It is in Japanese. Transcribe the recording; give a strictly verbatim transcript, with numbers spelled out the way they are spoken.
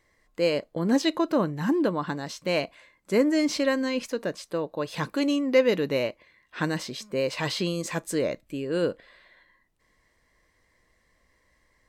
で、同じことを何度も話して、全然知らない人たちとこうひゃくにんレベルで話して写真撮影っていう、